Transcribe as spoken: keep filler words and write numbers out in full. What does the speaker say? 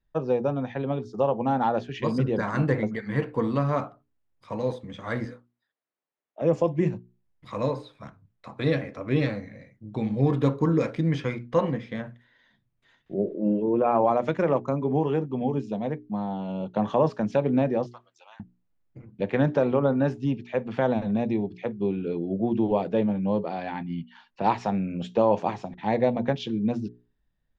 زي ده إن أنا أحل مجلس إدارة بناءً على social خلاص media أنت عندك بتنزّل مثلًا. الجماهير كلّها خلاص مش عايزة. أيوه فاض بيها. خلاص، فطبيعي، طبيعي الجمهور ده كلّه أكيد مش هيتطنّش يعني. و و ولأ وعلى فكرة لو كان جمهور غير جمهور الزمالك ما كان خلاص كان ساب النادي أصلًا من زمان، إمم. لكن أنت لولا الناس دي بتحب فعلًا النادي وبتحب ال وجوده دايمًا إن هو يبقى يعني في أحسن مستوى وفي أحسن حاجة، ما كانش الناس دي